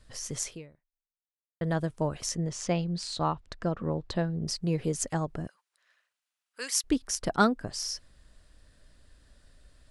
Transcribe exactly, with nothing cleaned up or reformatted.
is here. Another voice in the same soft guttural tones near his elbow. Who speaks to Uncas?